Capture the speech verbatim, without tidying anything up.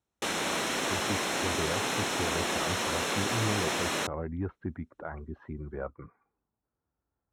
Es ist so wert, dass Ihre Antworten immer noch als Kavaliersdelikt angesehen werden.